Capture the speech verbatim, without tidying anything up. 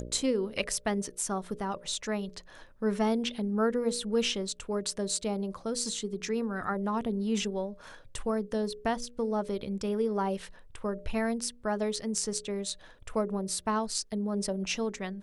two expends itself without restraint. Revenge and murderous wishes towards those standing closest to the dreamer are not unusual, toward those best beloved in daily life, toward parents, brothers, and sisters, toward one's spouse and one's own children.